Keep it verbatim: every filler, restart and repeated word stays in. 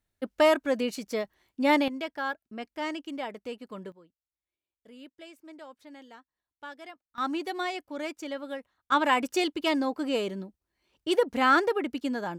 Repair പ്രതീക്ഷിച്ച് ഞാൻ എൻറെ കാർ മെക്കാനിക്കിൻറെ അടുത്തേക്ക് കൊണ്ടുപോയി, റീപ്ളേസ്മെന്റ് ഓപ്ഷനല്ല പകരം അമിതമായ കുറെ ചിലവുകൾ അവർ അടിച്ചേൽപ്പിക്കാൻ നോക്കുകയായിരുന്നു. ഇത് ഭ്രാന്ത് പിടിപ്പിക്കുന്നതാണ്.